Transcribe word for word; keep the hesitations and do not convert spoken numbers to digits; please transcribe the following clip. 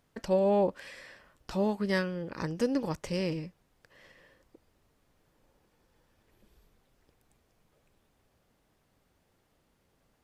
더, 더 그냥 안 듣는 것 같아.